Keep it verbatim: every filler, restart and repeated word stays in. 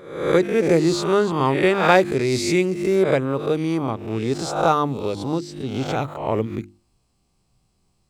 ؤرۍیَس منٛز mountain bike racing تہِ بین الاقوٲمی مقبولیتَس تام وٲژمٕژ تہٕ یہِ چھِ اکھ اولمپک